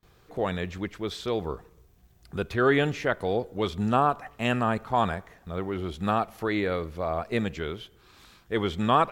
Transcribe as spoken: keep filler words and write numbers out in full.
coinage, which was silver. The Tyrian shekel was not aniconic, in other words, it was not free of uh, images. It was not